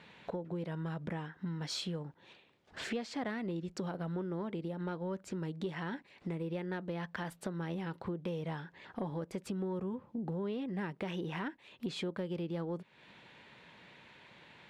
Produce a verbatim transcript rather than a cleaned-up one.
kũngũĩra mambura macio. Biacara nĩ iritũhaga mũno rĩrĩa magoti maingĩha na rĩrĩa namba ya customer yaku ndera. Oho Teti Mũru, ngũĩ na ngahĩha icũngagĩrĩria